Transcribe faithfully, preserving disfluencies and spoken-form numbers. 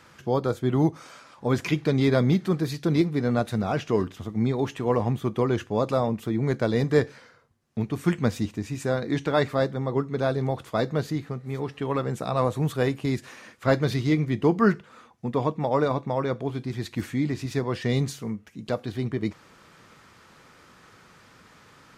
Sport als wie du. Aber es kriegt dann jeder mit und das ist dann irgendwie der Nationalstolz. Man sagt, wir Osttiroler haben so tolle Sportler und so junge Talente. Und da fühlt man sich. Das ist ja österreichweit, wenn man Goldmedaille macht, freut man sich. Und wir Osttiroler, wenn es einer aus unserer Ecke ist, freut man sich irgendwie doppelt. Und da hat man alle, hat man alle ein positives Gefühl. Es ist ja was Schönes und ich glaube, deswegen bewegt